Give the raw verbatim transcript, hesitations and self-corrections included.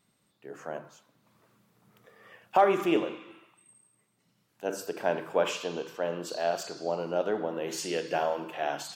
dear friends. How are you feeling? That's the kind of question that friends ask of one another when they see a downcast